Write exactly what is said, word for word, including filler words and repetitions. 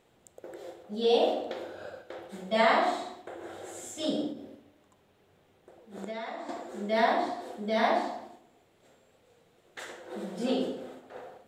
A dash C dash dash dash D.